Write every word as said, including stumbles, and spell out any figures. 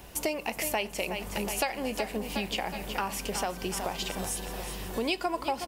Exciting and certainly different future, ask yourself these questions. When you come across